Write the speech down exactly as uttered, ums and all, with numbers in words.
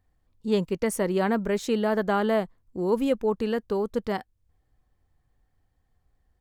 என்கிட்ட சரியான பிரஷ் இல்லாததால ஓவிய போட்டில தோத்துட்டேன்.